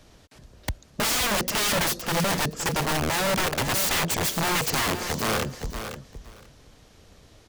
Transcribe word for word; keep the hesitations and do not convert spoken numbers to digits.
Now the time is permitted for the remainder of the century's military career.